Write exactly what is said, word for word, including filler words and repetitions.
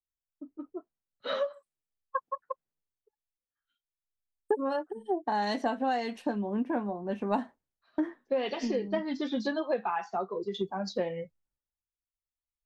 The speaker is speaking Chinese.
什么？哎，小时候也蠢萌蠢萌的是吧？对，但是但嗯是就是真的会把小狗就是当成